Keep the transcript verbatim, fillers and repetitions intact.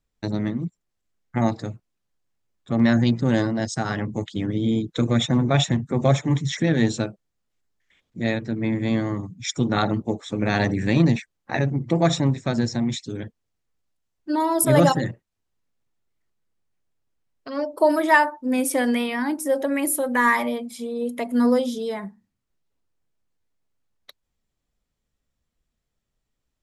mais ou menos. Pronto, tô me aventurando nessa área um pouquinho e tô gostando bastante, porque eu gosto muito de escrever, sabe? E aí eu também venho estudado um pouco sobre a área de vendas, aí eu tô gostando de fazer essa mistura. Nossa, E legal. você? Hum, Como já mencionei antes, eu também sou da área de tecnologia.